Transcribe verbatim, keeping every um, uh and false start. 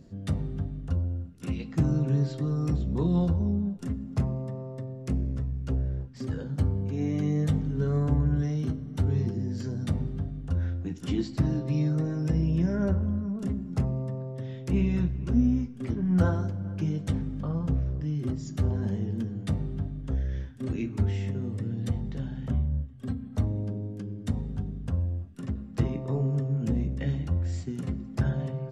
Icarus was born stuck in a lonely prison with just a view of the young. If we cannot get off this island, we will surely die. The only exit I